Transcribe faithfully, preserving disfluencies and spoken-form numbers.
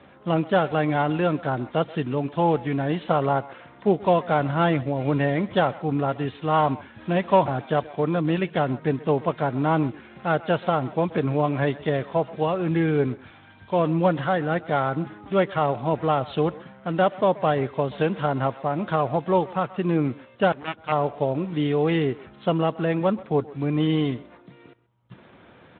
หลังจากรายงานเรื่องการตัดสินลงโทษอยู่ในสหรัฐผู้ก่อการให้หัวหุนแหงจากกลุ่มรัฐอิสลามในข้อหาจับคนอเมริกันเป็นตัวประกันนั้นอาจจะสร้างความเป็นห่วงให้แก่ครอบครัวอื่นๆก่อนม่วนท้ายรายการด้วยข่าวรอบล่าสุดอันดับต่อไปขอเชิญท่านรับฟังข่าวรอบโลกภาคที่หนึ่งจากนักข่าวของ วี โอ เอ สำหรับแรงวันพุธมื้อนี้